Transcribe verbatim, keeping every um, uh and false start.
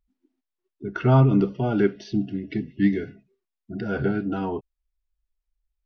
The crowd on the far left seemed to get bigger, and I heard now